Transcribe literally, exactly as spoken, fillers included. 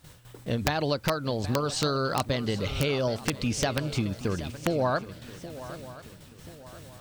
In battle at Cardinals, Mercer upended Hale fifty-seven to thirty-four.